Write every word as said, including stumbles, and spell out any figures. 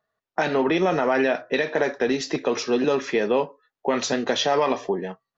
En obrir la navalla era característic el soroll del fiador quan s'encaixava la fulla.